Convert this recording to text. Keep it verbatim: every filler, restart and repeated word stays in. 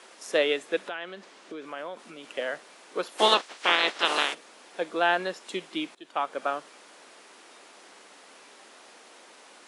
say is that Diamond, who is my only care, was full of fairy delight, a gladness too deep to talk about.